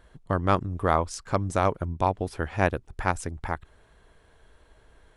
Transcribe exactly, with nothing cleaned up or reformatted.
Our mountain grouse comes out and bobbles her head at the passing pack.